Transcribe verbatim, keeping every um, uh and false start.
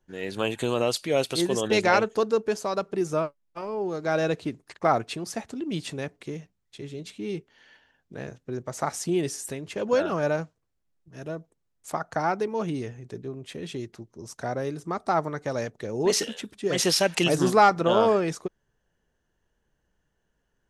Né, eles imaginam que é uma das piores para as Eles colônias, né? pegaram todo o pessoal da prisão, a galera que, claro, tinha um certo limite, né? Porque tinha gente que, né, por exemplo, assassino, esses trem não tinha boi, Ah, não. Era, era facada e morria, entendeu? Não tinha jeito. Os caras, eles matavam naquela época. É mas, outro tipo de mas época. você sabe que eles Mas os não. Ah, ladrões,